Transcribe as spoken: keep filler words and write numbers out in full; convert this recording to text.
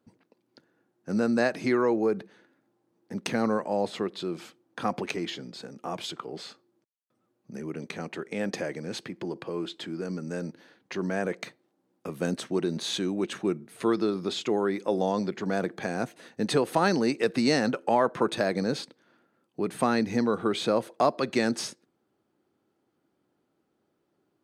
And then that hero would encounter all sorts of complications and obstacles. And they would encounter antagonists, people opposed to them, and then dramatic events would ensue, which would further the story along the dramatic path until finally, at the end, our protagonist would find him or herself up against